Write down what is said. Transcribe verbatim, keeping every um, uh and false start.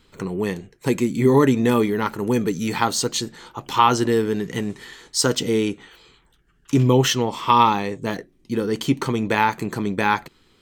going to win. Like, you already know you're not going to win, but you have such a, a positive and and such a emotional high that, you know, they keep coming back and coming back.